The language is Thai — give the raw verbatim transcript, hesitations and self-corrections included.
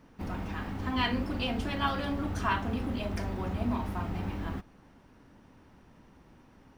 ก่อนค่ะถ้างั้นคุณเอมช่วยเล่าเรื่องลูกค้าคนที่คุณเอมกังวลให้หมอฟังได้ไหมคะ